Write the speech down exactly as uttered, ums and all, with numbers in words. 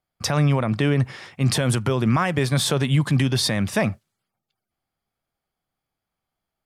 telling you what I'm doing in terms of building my business so that you can do the same thing.